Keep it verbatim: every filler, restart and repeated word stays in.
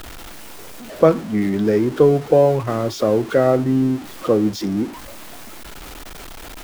不如你都幫下手加呢句子